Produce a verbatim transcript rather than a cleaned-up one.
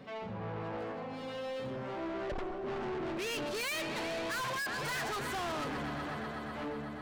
Begin our battle song!